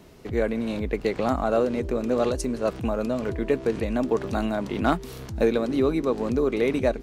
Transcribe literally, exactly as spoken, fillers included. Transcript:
அப்படின்னு நீங்கள் என்கிட்ட கேட்கலாம். அதாவது நேற்று வந்து வரலட்சுமி சரத்குமார் வந்து அவங்க ட்விட்டர் பேஜில் என்ன போட்டிருந்தாங்க அப்படின்னா, அதில் வந்து யோகி பாபு வந்து ஒரு லேடி கேரக்டர்